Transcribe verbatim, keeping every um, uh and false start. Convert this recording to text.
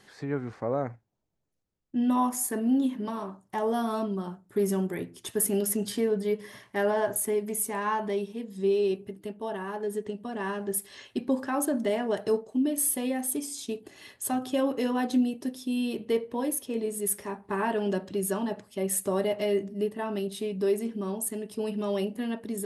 Você já ouviu falar? Nossa, minha irmã, ela ama Prison Break. Tipo assim, no sentido de ela ser viciada e rever por temporadas e temporadas. E por causa dela, eu comecei a assistir. Só que eu, eu admito que depois que eles escaparam da prisão, né? Porque a história é literalmente dois irmãos, sendo que um irmão entra na prisão.